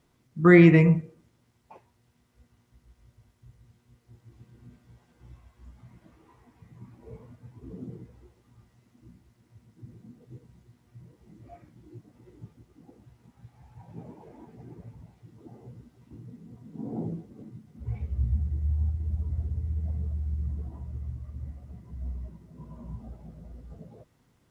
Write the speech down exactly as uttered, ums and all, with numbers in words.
breathing.